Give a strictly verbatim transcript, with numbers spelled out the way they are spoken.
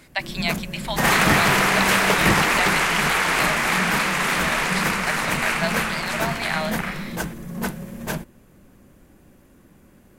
taký nejaký defaultný normálny, ale